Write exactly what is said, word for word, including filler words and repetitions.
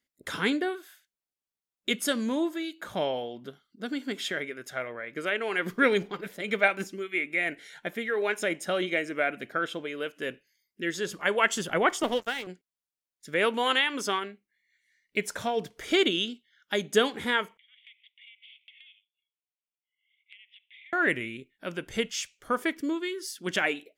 kind of. It's a movie called... Let me make sure I get the title right, because I don't ever really want to think about this movie again. I figure once I tell you guys about it, the curse will be lifted. There's this... I watched this... I watched the whole thing. It's available on Amazon. It's called Pity. I Don't Have... Parody of the Pitch Perfect movies, which I